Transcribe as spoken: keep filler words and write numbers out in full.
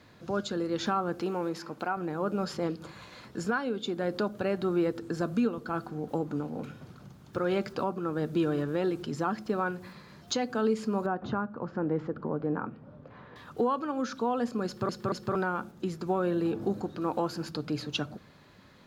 počeli rješavati imovinsko-pravne odnose, znajući da je to preduvjet za bilo kakvu obnovu. Projekt obnove bio je velik i zahtjevan, čekali smo ga čak osamdeset godina. U obnovu škole smo iz proračuna izdvojili ukupno osamsto tisuća kuna.